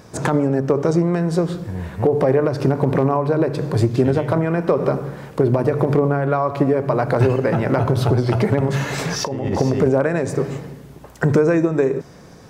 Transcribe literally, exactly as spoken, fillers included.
camionetotas inmensos, uh-huh. como para ir a la esquina a comprar una bolsa de leche. Pues si tiene esa camionetota, pues vaya a comprar una helado aquí ya de Palacas de Ordeña, la pues, si queremos como, sí, como sí. pensar en esto. Entonces ahí es donde